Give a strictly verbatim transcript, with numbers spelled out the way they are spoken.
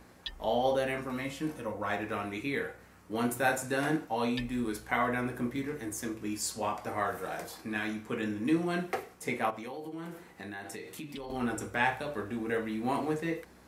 all that information, it'll write it onto here. Once that's done, all you do is power down the computer and simply swap the hard drives. Now you put in the new one, take out the old one, and that's it. Keep the old one as a backup or do whatever you want with it.